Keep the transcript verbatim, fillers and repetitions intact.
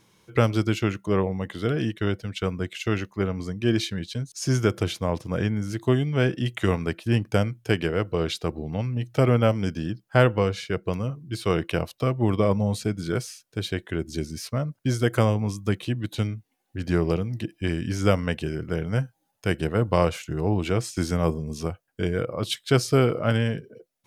Depremzede çocuklar olmak üzere ilköğretim çağındaki çocuklarımızın gelişimi için siz de taşın altına elinizi koyun ve ilk yorumdaki linkten T G V bağışta bulunun. Miktar önemli değil. Her bağış yapanı bir sonraki hafta burada anons edeceğiz. Teşekkür edeceğiz ismen. Biz de kanalımızdaki bütün videoların e, izlenme gelirlerini T G V bağışlıyor olacağız sizin adınıza. E, açıkçası hani